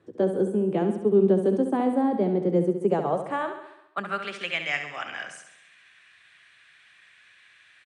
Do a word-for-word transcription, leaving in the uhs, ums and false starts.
Das ist ein ganz berühmter Synthesizer, der Mitte der siebziger rauskam und wirklich legendär geworden ist.